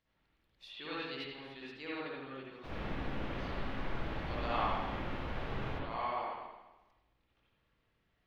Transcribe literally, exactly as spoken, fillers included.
Все здесь мы все сделали вроде бы. Да. Да.